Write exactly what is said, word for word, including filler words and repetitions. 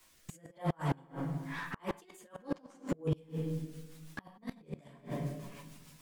за дровами. Отец работал в поле. Одна беда.